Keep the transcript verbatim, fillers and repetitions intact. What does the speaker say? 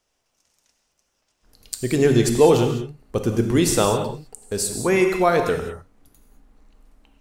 You can hear the explosion, but the debris sound is way quieter.